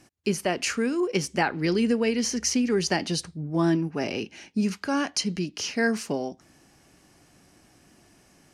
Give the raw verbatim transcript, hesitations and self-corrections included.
Is that true? Is that really the way to succeed, or is that just one way? You've got to be careful